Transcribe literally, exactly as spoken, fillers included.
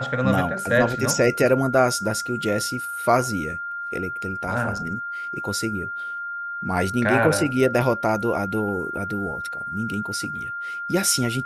Acho que era Não, noventa e a de sete, não? noventa e sete era uma das, das que o Jesse fazia. Ele, que ele tava Ah, fazendo e conseguiu. Mas ninguém cara. conseguia derrotar a do, a do, a do Walt, cara. Ninguém conseguia. E assim, a gente